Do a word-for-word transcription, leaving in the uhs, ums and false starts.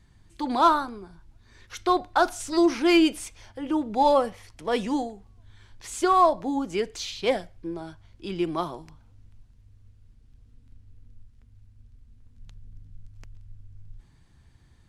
тумана, чтоб отслужить любовь твою, все будет тщетно или мало.